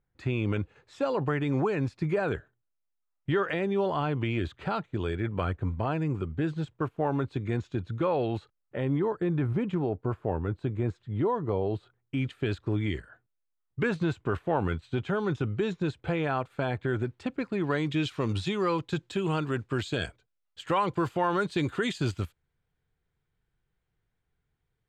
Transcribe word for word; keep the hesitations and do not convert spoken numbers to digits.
team and celebrating wins together. Your annual I B is calculated by combining the business performance against its goals and your individual performance against your goals each fiscal year. Business performance determines a business payout factor that typically ranges from zero to two hundred percent. Strong performance increases the